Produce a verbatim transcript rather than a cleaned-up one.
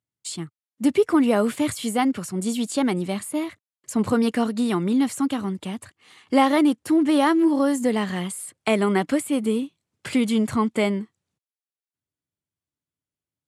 chien. Depuis qu'on lui a offert Suzanne pour son dix-huitième anniversaire, son premier corgi en mille neuf cent quarante-quatre, la reine est tombée amoureuse de la race. Elle en a possédé plus d'une trentaine.